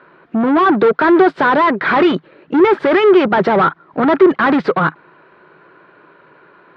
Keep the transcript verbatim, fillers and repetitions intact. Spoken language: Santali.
ᱱᱚᱣᱟ ᱫᱚᱠᱟᱱ ᱫᱚ ᱥᱟᱨᱟ ᱜᱷᱟᱹᱲᱤ ᱤᱱᱟᱹ ᱥᱮᱨᱮᱧ ᱜᱮ ᱵᱟᱡᱟᱣᱟ, ᱚᱱᱟᱛᱤᱧ ᱟᱹᱲᱤᱥᱚᱜᱼᱟ।